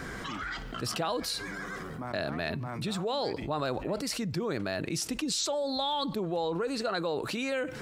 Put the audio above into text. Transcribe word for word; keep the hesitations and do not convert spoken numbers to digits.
The scouts? Uh, man, just wall. What is he doing, man? It's taking so long to wall. Reddy's gonna go here.